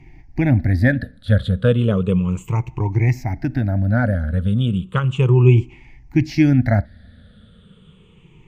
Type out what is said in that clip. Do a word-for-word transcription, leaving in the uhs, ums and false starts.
Până în prezent, cercetările au demonstrat progres atât în amânarea revenirii cancerului, cât și în tratarea